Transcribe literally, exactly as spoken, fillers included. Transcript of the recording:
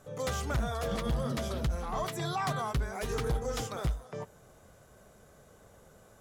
Bushman. Bushman. Out in loud, man. Are you ready, Bushman?